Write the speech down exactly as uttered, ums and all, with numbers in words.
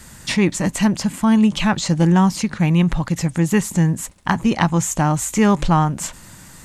Troops attempt to finally capture the last Ukrainian pocket of resistance at the Azovstal steel plant.